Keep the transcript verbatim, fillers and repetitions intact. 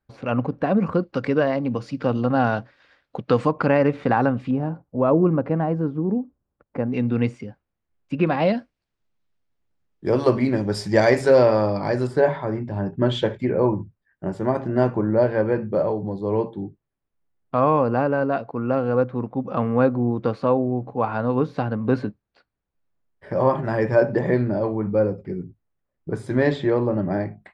مصر انا كنت عامل خطة كده يعني بسيطة، اللي انا كنت بفكر اعرف في العالم فيها، واول مكان عايز ازوره كان اندونيسيا. تيجي معايا؟ يلا بينا، بس دي عايزة عايزة ساحة. دي انت هنتمشى كتير قوي. انا سمعت انها كلها غابات بقى ومزارات و... اه، لا لا لا، كلها غابات وركوب امواج وتسوق، وهنبص هننبسط. اه، احنا هيتهد حيلنا اول بلد كده. بس ماشي، يلا انا معاك.